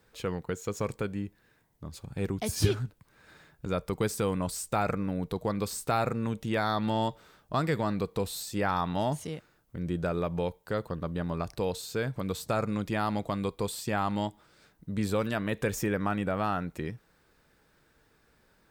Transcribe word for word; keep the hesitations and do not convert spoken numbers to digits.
diciamo, questa sorta di, non so, eruzione. Eh sì. Esatto, questo è uno starnuto. Quando starnutiamo, o anche quando tossiamo, sì. quindi dalla bocca, quando abbiamo la tosse, quando starnutiamo, quando tossiamo, bisogna mettersi le mani davanti.